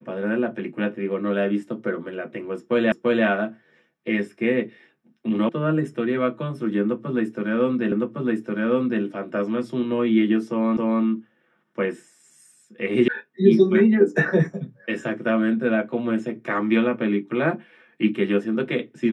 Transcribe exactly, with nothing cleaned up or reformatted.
padre de la película, te digo, no la he visto, pero me la tengo spoilea- spoileada, es que uno toda la historia va construyendo pues la historia donde, pues la historia donde el fantasma es uno y ellos son, son pues ellos Ellos y son pues niños. exactamente da como ese cambio a la película y que yo siento que